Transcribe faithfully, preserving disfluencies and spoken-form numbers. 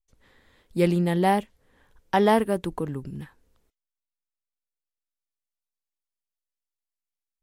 Y al inhalar, alarga tu columna.